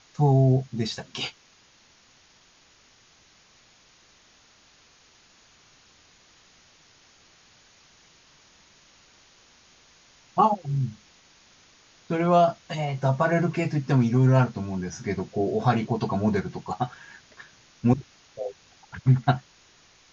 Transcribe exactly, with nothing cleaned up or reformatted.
島でしたっけ。あ、うん。それは、えっと、アパレル系といってもいろいろあると思うんですけど、こう、おはりことかモデルとか、モデルとか